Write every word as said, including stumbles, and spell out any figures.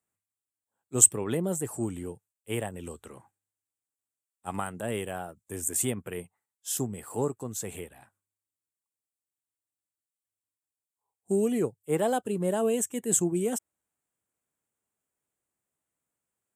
Los problemas de Julio eran el otro. Amanda era, desde siempre, su mejor consejera. Julio, ¿era la primera vez que te subías